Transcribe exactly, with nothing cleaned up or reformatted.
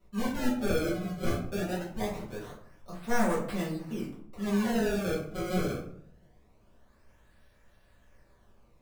That's precipice. A flower ten feet.